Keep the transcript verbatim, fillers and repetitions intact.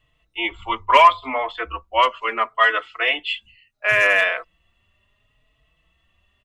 e foi próximo ao Cedropop, foi na parte da frente. É,